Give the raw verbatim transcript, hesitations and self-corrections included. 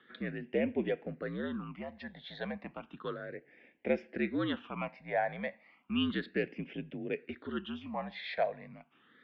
La macchina del tempo vi accompagnerà in un viaggio decisamente particolare, tra stregoni affamati di anime, ninja esperti in freddure e coraggiosi monaci Shaolin.